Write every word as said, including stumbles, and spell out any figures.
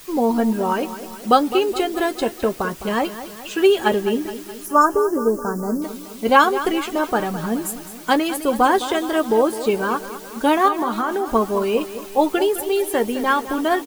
મોહન રોય, બંકિમચંદ્ર ચટ્ટોપાધ્યાય, શ્રી અરવિંદ, સ્વામી વિવેકાનંદ, રામકૃષ્ણ પરમહંસ અને સુભાષચંદ્ર બોઝ જેવા ઘણા મહાનુભાવોએ ઓગણીસમી સદીના પુનર્